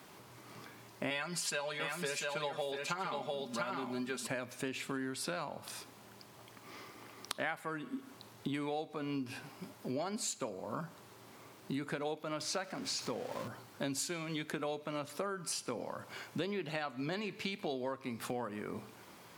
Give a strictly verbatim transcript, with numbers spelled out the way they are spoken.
And sell your and fish sell to the whole town, to the whole town rather than just have fish for yourself. After you opened one store, you could open a second store, and soon you could open a third store. Then you'd have many people working for you